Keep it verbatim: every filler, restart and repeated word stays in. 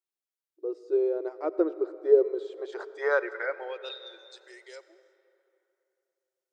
بس يعني حتى مش باختيار، مش مش اختياري، فاهم؟ هو ده اللي جابه.